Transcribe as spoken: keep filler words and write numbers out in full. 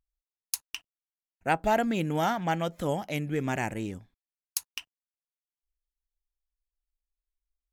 Rapar minwa manotho en dwe mar ariyo.